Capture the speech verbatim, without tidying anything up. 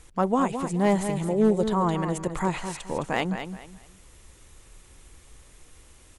My wife is nursing him all the time and is depressed, poor thing.